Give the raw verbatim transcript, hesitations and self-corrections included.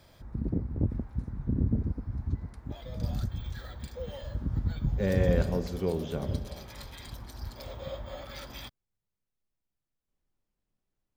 Eee hazır olacağım.